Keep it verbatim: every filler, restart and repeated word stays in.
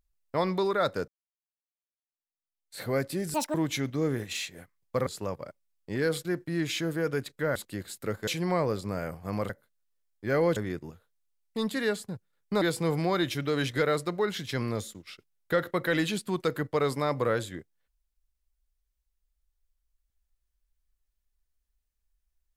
Он был рад этому. «Схватить за шкуру чудовище», — про слова. «Если б еще ведать кавских страхов. Очень мало знаю о моряках. Я очень видел их». «Интересно. Но известно, в море чудовищ гораздо больше, чем на суше. Как по количеству, так и по разнообразию.